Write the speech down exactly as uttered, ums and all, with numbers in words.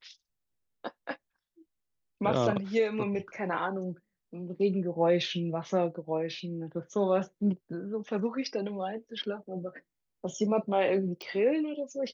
Ich mach's Ja, dann hier immer mit, keine Ahnung, Regengeräuschen, Wassergeräuschen, das ist sowas. So versuche ich dann immer einzuschlafen. Aber was jemand mal irgendwie grillen oder so?